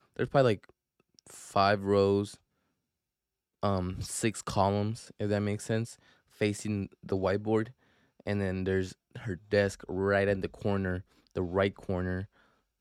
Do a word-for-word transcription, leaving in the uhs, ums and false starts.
there's probably like five rows, um, six columns, if that makes sense, facing the whiteboard. And then there's her desk right at the corner, the right corner,